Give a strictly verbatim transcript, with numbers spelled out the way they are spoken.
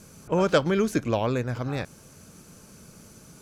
โอ้แต่ไม่รู้สึกร้อนเลยนะครับเนี่ย